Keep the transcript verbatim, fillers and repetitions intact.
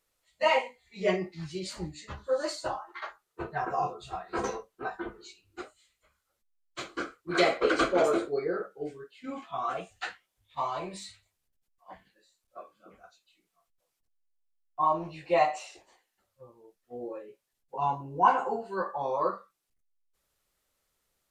Then begin the easy solution for this side. Now the other side is the left easy. We get h bar squared over two pi times, um, this, oh no, that's a two. Um, you get, oh boy, um, one over r